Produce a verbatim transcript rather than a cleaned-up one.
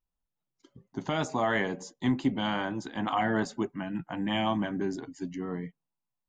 The first laureates, Imke Burns and Iris Wittman, are now members of the jury.